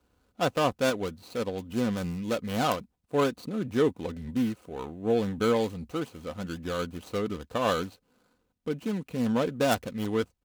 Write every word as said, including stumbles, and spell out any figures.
I thought that would settle Jim and let me out, for it's no joke lugging beef or rolling barrels and tierces a hundred yards or so to the cars. But Jim came right back at me with,